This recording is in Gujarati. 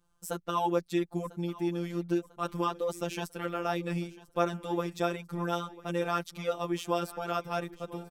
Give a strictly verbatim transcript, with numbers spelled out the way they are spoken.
સત્તાઓ વચ્ચે કૂટનીતિનું યુદ્ધ અથવા તો સશસ્ત્ર લડાઈ નહીં, પરંતુ વૈચારિક ઘૃણા અને રાજકીય અવિશ્વાસ પર આધારિત હતું.